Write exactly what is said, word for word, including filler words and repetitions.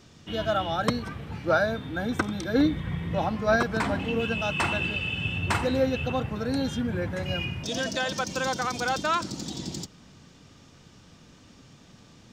कि अगर हमारी जो है नहीं सुनी गई तो हम जो है फिर मजबूर हो जाएंगे आत्महत्या करके। उसके लिए ये कबर खुद रही है, इसी में लेटेंगे हम। जिन्होंने टाइल पत्थर का काम करा था